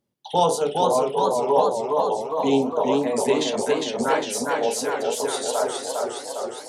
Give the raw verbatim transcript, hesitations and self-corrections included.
closer, closer, closer, closer, closer, being, being, station, station, station, station,